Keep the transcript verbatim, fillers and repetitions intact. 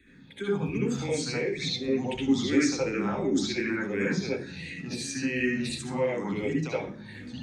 Nous, Français, puisqu'on retrouve Zoé Saldana ou Selena Gomez, c'est l'histoire de Rita,